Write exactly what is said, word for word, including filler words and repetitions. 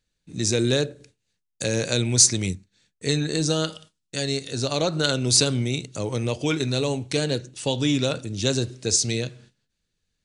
لزلات المسلمين. إذا يعني إذا أردنا أن نسمي أو أن نقول إن لهم كانت فضيلة إنجازت التسمية،